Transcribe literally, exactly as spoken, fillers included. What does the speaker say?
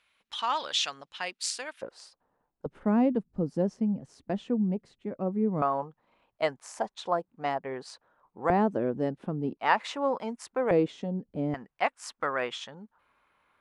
polish on the pipe's surface, the pride of possessing a special mixture of your own, and such like matters, rather than from the actual inspiration and expiration